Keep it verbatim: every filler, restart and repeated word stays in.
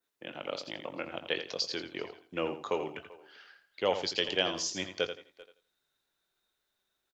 i den här lösningen då, med den här Data Studio No Code grafiska gränssnittet.